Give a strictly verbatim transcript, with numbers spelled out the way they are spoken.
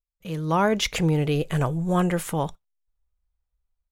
a large community and a wonderful